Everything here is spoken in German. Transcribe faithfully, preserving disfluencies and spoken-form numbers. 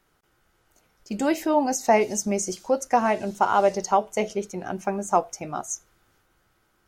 Die Durchführung ist verhältnismäßig kurz gehalten und verarbeitet hauptsächlich den Anfang des Hauptthemas.